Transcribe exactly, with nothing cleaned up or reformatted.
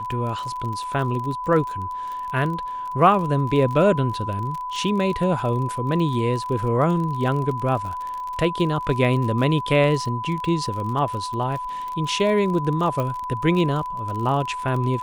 to her husband's family was broken, and, rather than be a burden to them, she made her home for many years with her own younger brother, taking up again the many cares and duties of a mother's life in sharing with the mother the bringing up of a large family of